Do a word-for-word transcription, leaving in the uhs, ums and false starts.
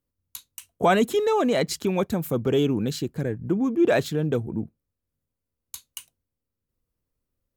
Kwanaki nawa ne a cikin watan Fabrairu na shekarar dubu biyu da ashirin da hudu?